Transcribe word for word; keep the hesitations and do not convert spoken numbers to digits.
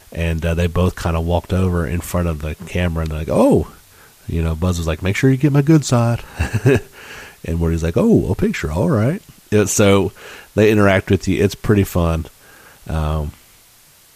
And uh, they both kind of walked over in front of the camera, and they're like, oh, you know, Buzz was like, make sure you get my good side. And Woody's like, oh, a picture, all right. It, so they interact with you. It's pretty fun. Um,